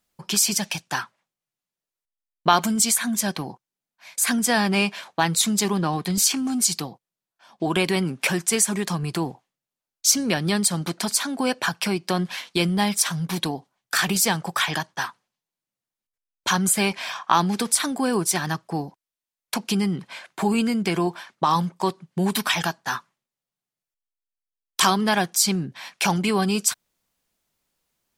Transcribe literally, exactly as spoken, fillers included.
먹기 시작했다. 마분지 상자도, 상자 안에 완충제로 넣어둔 신문지도, 오래된 결제 서류 더미도, 십몇 년 전부터 창고에 박혀있던 옛날 장부도 가리지 않고 갉았다. 밤새 아무도 창고에 오지 않았고 토끼는 보이는 대로 마음껏 모두 갉았다. 다음 날 아침 경비원이